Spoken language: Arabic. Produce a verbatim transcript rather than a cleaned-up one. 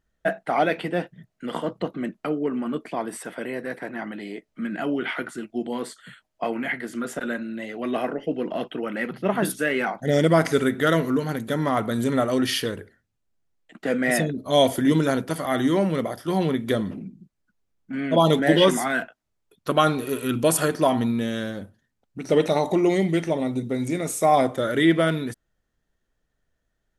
لا، تعالى كده نخطط من اول ما نطلع للسفريه ديت هنعمل ايه، من اول حجز الجو باص، او نحجز مثلا، ولا هنروحوا بالقطر، ولا ايه بتطرح بص، ازاي يعني؟ احنا هنبعت للرجاله ونقول لهم هنتجمع على البنزين من على اول الشارع، تمام. مثلا اه في اليوم اللي هنتفق على اليوم، ونبعت لهم ونتجمع. امم طبعا الجو ماشي باص، معاه. طبعا الباص هيطلع من بيطلع بيطلع هو كل يوم بيطلع من عند البنزينة الساعة تقريبا